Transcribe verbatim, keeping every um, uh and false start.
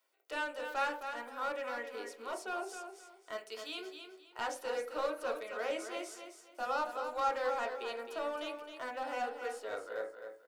down the fat and hardened his muscles, and to him, as to the coats of in races, the love of water had been a tonic and a health preserver.